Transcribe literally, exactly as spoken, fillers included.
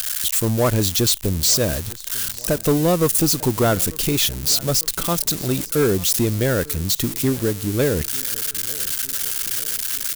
from what has just been said, that the love of physical gratifications must constantly urge the Americans to irregularity.